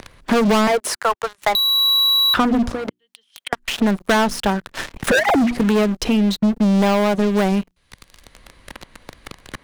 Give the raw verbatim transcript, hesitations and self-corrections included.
Her wide scope of vengeance contemplated the destruction of Graustark if it could be obtained no other way.